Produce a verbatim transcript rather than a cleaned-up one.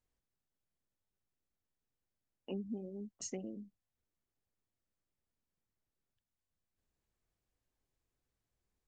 Uhum, sim.